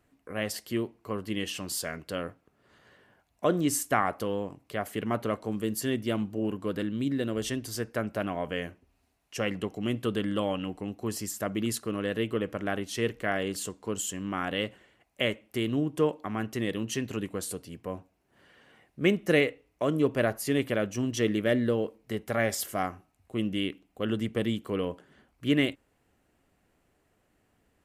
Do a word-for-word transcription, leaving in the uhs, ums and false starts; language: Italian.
Rescue Coordination Center. Ogni Stato che ha firmato la Convenzione di Amburgo del millenovecentosettantanove, cioè il documento dell'ONU con cui si stabiliscono le regole per la ricerca e il soccorso in mare, è tenuto a mantenere un centro di questo tipo. Mentre ogni operazione che raggiunge il livello de TRESFA, quindi quello di pericolo, viene